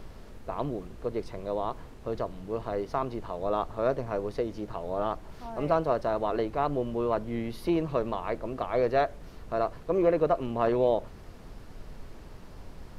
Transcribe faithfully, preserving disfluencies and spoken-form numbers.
減緩個疫情嘅話，佢就唔會係三字頭噶啦，佢一定係會四字頭噶啦。咁爭在就係話你而家會唔會話預先去買咁解嘅啫，係啦。咁如果你覺得唔係喎，